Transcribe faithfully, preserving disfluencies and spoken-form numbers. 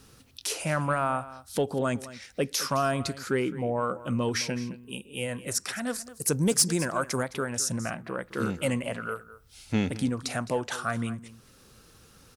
camera, focal length, like trying to create more emotion in, it's kind of, it's a mix between an art director and a cinematic director mm. and an editor. Mm. Like, you know, tempo, timing.